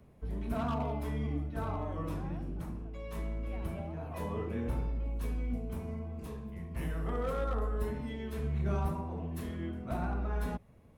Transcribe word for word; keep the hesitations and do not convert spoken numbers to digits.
You call me darling, darling. You never even call me by my